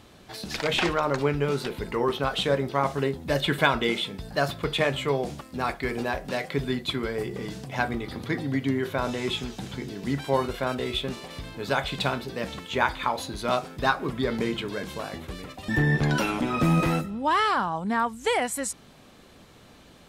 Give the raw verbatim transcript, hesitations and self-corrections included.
especially around the windows. If a door's not shutting properly, that's your foundation. That's potential not good, and that, that could lead to a, a having to completely redo your foundation, completely re-pour the foundation. There's actually times that they have to jack houses up. That would be a major red flag for me. Wow, now this is